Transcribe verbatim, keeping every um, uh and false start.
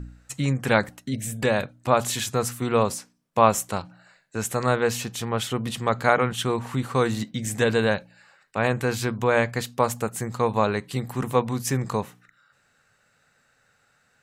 Intrakt X D. Patrzysz na swój los. Pasta. Zastanawiasz się, czy masz robić makaron, czy o chuj chodzi. X D D D. Pamiętasz, że była jakaś pasta cynkowa, ale kim kurwa był Cynkow?